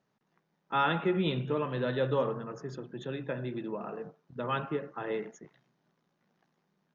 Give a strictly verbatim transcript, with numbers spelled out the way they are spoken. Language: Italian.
Ha anche vinto la medaglia d'oro nella stessa specialità individuale, davanti a Ezi.